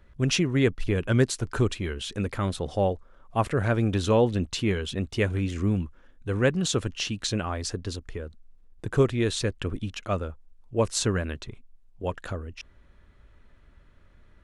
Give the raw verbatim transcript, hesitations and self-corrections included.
when she reappeared amidst the courtiers in the council hall, after having dissolved in tears in Thierry's room, the redness of her cheeks and eyes had disappeared. The courtiers said to each other, "What serenity! What courage!"